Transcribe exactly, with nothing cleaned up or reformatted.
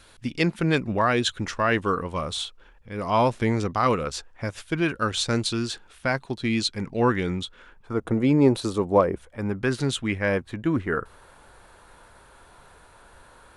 The infinite wise contriver of us, and all things about us, hath fitted our senses, faculties, and organs to the conveniences of life and the business we have to do here.